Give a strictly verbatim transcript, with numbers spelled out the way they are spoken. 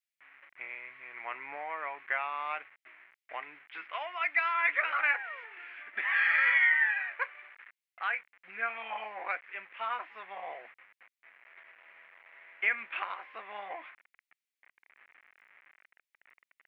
And one more, oh god. One just, oh my god, I got it! I, no, that's impossible. Impossible.